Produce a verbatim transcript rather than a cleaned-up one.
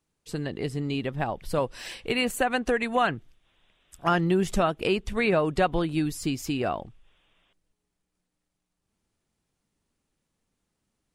person that is in need of help. So it is seven thirty-one on News Talk eight thirty W C C O.